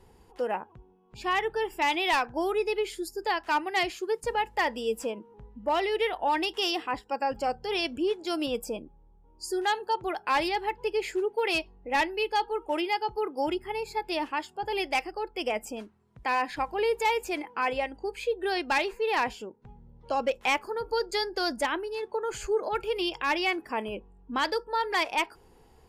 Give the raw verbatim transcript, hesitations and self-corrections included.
তোরা শাহরুখের ফ্যানেরা গৌরী দেবীর সুস্থতা কামনায় শুভেচ্ছা বার্তা দিয়েছেন। বলিউডের অনেকেই হাসপাতাল চত্বরে ভিড় জমিয়েছেন। সোনাম কাপুর, আলিয়া ভাট থেকে শুরু করে রণবীর কাপুর, করিনা কাপুর গৌরী খানের সাথে হাসপাতালে দেখা করতে গেছেন। তারা সকলেই চাইছেন আরিয়ান খুব শীঘ্রই বাড়ি ফিরে আসুক। তবে এখনো পর্যন্ত জামিনের কোনো সুর ওঠেনি আরিয়ান খানের। মাদক মামলায় এক